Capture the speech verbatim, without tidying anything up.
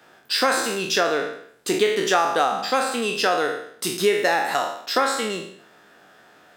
trusting each other to get the job done, trusting each other to give that help, trusting